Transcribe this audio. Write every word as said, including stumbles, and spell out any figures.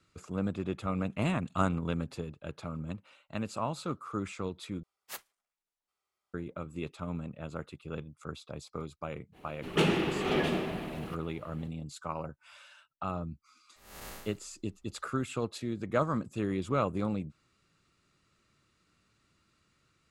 with limited atonement and unlimited atonement. And it's also crucial to of the atonement as articulated first, I suppose, by, by a an early Arminian scholar. Um, it's, it, it's crucial to the government theory as well. The only